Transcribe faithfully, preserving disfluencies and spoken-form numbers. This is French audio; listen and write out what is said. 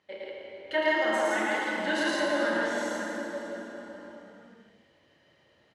quatre-vingt-cinq deux cent quatre-vingt-dix.